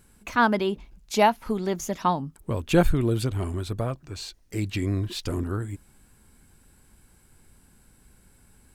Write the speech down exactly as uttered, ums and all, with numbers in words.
comedy Jeff Who Lives at Home. Well, Jeff Who Lives at Home is about this aging stoner.